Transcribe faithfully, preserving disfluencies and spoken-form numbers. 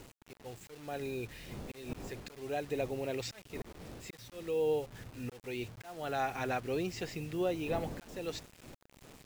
que conforma el, el sector rural de la comuna de Los Ángeles. Si eso lo, lo proyectamos a la, a la provincia, sin duda llegamos casi a los